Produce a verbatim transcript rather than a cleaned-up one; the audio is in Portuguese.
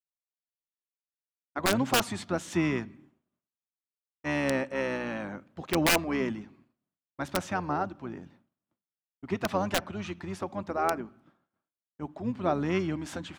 Agora, eu não faço isso para ser... É, é, porque eu amo Ele, mas para ser amado por Ele. O que ele está falando é que a cruz de Cristo é o contrário. Eu cumpro a lei, eu me santifico